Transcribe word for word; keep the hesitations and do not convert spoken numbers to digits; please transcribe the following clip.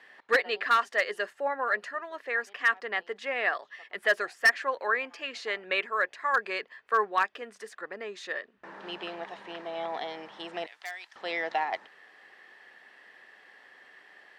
Brittany Costa is a former internal affairs captain at the jail and says her sexual orientation made her a target for Watkins discrimination. Me being with a female, and he's made it very clear that